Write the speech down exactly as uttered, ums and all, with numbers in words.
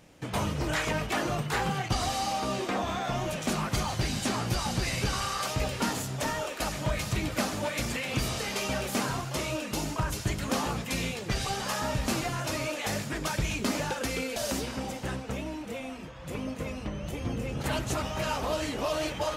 Chaka, hoi, hoi,